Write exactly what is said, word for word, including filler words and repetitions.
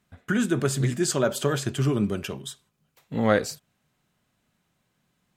Plus de possibilités sur l'App Store, c'est toujours une bonne chose. Ouais.